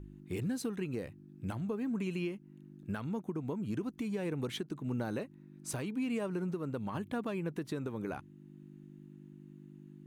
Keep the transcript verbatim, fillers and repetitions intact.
என்ன சொல்றீங்க? நம்பவே முடியலையே! நம்ம குடும்பம் இருபத்தி ஐயாயிரம் வருஷத்துக்கு முன்னால சைபீரியாவிலிருந்து வந்த மால்டா பாய் இனத்தை சேர்ந்தவங்களா?